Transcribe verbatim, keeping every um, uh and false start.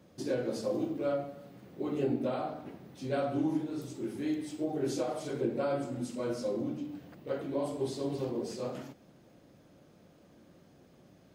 O Ministério da Saúde para orientar, tirar dúvidas dos prefeitos, conversar com os secretários municipais de saúde, para que nós possamos avançar